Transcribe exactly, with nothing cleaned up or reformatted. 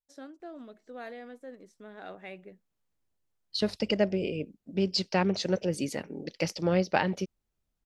شنطة ومكتوب عليها مثلا اسمها او حاجة. شفت كده بي- بيج بتعمل شنط لذيذة، بتكستمايز بقى انت